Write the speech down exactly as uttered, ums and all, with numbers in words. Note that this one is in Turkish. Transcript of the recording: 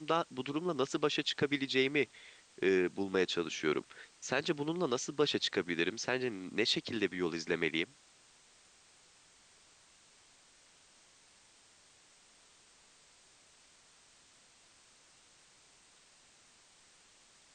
da bu durumla nasıl başa çıkabileceğimi e, bulmaya çalışıyorum. Sence bununla nasıl başa çıkabilirim? Sence ne şekilde bir yol izlemeliyim?